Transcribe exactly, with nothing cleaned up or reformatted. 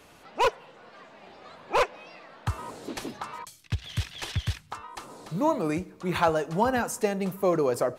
Normally, we highlight one outstanding photo as our